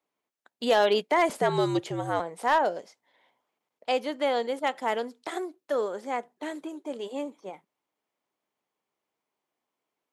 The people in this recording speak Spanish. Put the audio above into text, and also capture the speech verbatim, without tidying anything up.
Y ahorita estamos mucho más avanzados. ¿Ellos de dónde sacaron tanto? O sea, tanta inteligencia.